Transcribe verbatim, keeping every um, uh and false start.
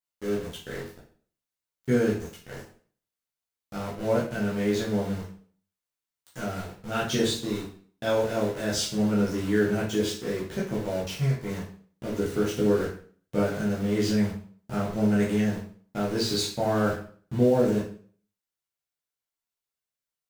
Goodness gracious. Goodness gracious. Uh, what an amazing woman. Uh, not just the L L S Woman of the Year, not just a pickleball champion of the First Order, but an amazing uh, woman again. Uh, this is far more than